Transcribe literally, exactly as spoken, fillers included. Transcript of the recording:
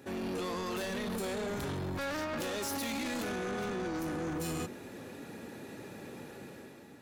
Roll anywhere next to you.